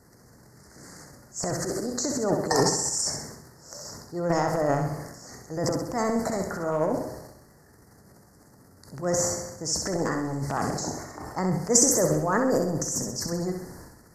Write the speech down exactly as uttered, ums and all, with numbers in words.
So for each of your guests, you will have a, a little pancake roll with the spring onion bunch. And this is the one instance when you